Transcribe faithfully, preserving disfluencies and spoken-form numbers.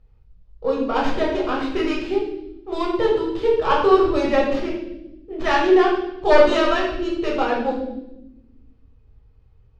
ওই বাসটাকে আসতে দেখে মনটা দুঃখে কাতর হয়ে যাচ্ছে। জানি না কবে আবার ফিরতে পারবো।